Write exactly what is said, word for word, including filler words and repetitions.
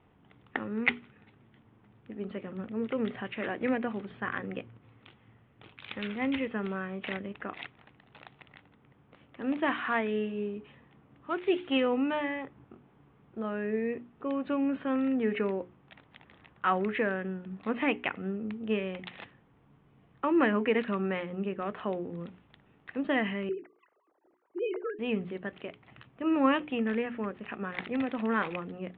咁呢邊就咁啦，咁我都唔拆出嚟啦，因為都好散嘅。咁跟住就買咗呢個，咁就係好似叫咩女高中生要做偶像，好似係咁嘅，我唔係好記得佢個名嘅嗰套啊。咁就係啲原子筆嘅，咁我一見到呢一款我即刻買啦，因為都好難揾嘅。